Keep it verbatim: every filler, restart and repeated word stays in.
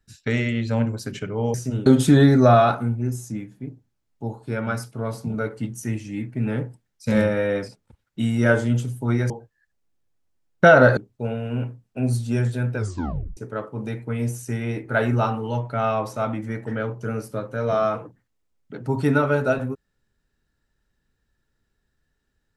fez, onde você tirou? Sim, eu tirei lá em Recife, porque é mais próximo daqui de Sergipe, né? Sim. É, e a gente foi, cara, com uns dias de antecedência para poder conhecer, para ir lá no local, sabe? Ver como é o trânsito até lá. Porque, na verdade,